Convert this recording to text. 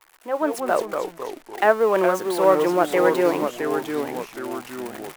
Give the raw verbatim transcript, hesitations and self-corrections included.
No one spoke. Everyone was absorbed in what they were doing.